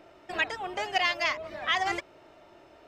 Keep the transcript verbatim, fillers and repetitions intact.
மட்டும் உண்டுங்கறாங்க. அது வந்து